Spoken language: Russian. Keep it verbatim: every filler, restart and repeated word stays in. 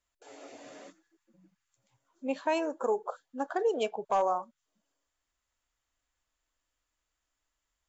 Михаил Круг: наколи мне купола.